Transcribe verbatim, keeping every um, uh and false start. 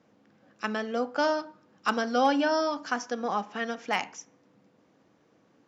I'm a local I'm a loyal customer of Panaflex